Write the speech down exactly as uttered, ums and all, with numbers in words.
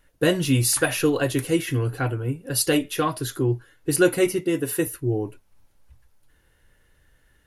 Benji Special Educational Academy, a state charter school, is located near the Fifth Ward.